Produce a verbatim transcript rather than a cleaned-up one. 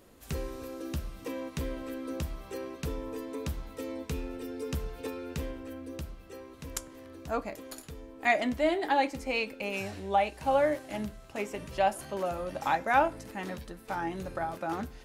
Okay. All right, and then I like to take a light color and place it just below the eyebrow to kind of define the brow bone.